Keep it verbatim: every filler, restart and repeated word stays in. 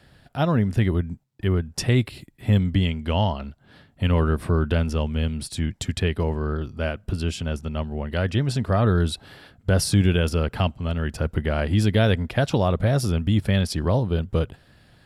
I don't even think it would it would take him being gone in order for Denzel Mims to to take over that position as the number one guy. Jamison Crowder is best suited as a complimentary type of guy. He's a guy that can catch a lot of passes and be fantasy relevant, but